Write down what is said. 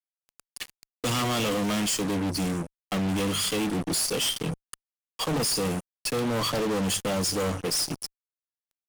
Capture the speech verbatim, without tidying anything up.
به هم علاقه‌مند شده بودیم، همدیگه رو خیلی دوست داشتیم. خلاصه ترم آخر دانشگاه از راه رسید.